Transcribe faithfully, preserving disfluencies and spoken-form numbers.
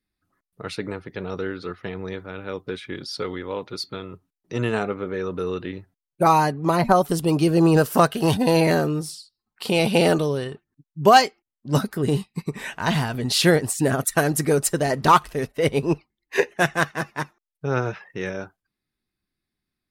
our significant others or family have had health issues, so we've all just been in and out of availability. God, my health has been giving me the fucking hands. Can't handle it. But luckily, I have insurance now. Time to go to that doctor thing. uh, yeah.